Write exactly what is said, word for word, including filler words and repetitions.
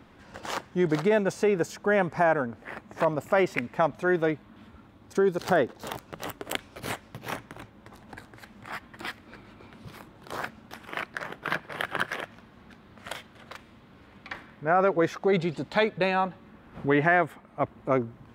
you begin to see the scrim pattern from the facing come through the, through the tape. Now that we squeegeed the tape down, we have a, a